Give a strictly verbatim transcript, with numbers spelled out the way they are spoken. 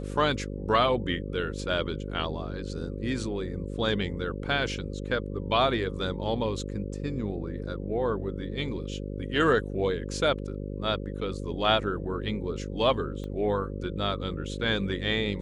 The French browbeat their savage allies, and easily inflaming their passions, kept the body of them almost continually at war with the English, the Iroquois accepted, not because the latter were English lovers or did not understand the aim